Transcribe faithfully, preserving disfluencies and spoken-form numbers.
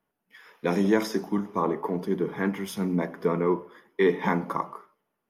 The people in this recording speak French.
La rivière s'écoule par les comtés de Henderson, McDonough et Hancock.